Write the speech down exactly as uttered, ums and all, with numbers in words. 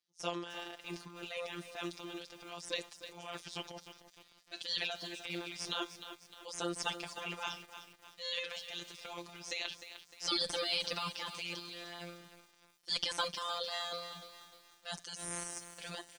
som eh, inte kommer längre än femton minuter per avsnitt. Varför så kort? För att vi vill att ni ska hinna lyssna och sen snacka själva. Vi vill väcka lite frågor hos er som vi tar med er tillbaka till eh, fikasamtalen, mötesrummet.